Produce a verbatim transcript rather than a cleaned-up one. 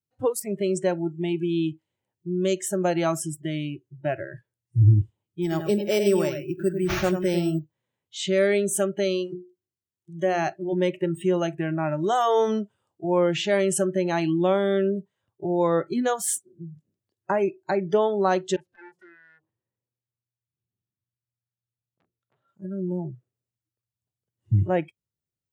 posting things that would maybe make somebody else's day better. Mm-hmm. You know, in any way. It could be something, sharing something that will make them feel like they're not alone, or sharing something I learned, or, you know, I I don't like just, I don't know. Hmm. Like,